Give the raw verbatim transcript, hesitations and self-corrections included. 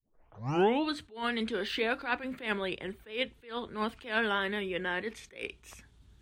Rule was born into a sharecropping family in Fayetteville, North Carolina, United States.